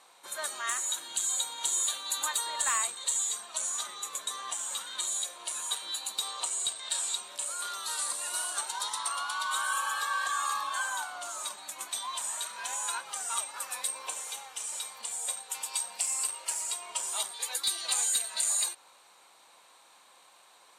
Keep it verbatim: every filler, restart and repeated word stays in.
เสิร์ฟมาม้วนซื้อหลาย